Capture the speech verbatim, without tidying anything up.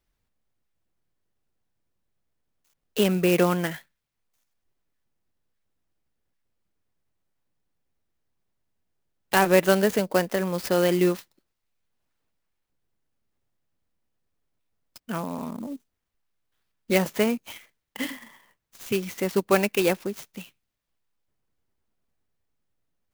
En Verona. A ver, ¿dónde se encuentra el Museo del Louvre? No, ya sé. Sí, se supone que ya fuiste.